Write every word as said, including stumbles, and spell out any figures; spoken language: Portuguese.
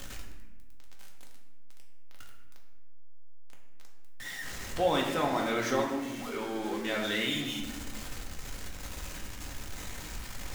Bom, então, mano, eu jogo eu, minha lane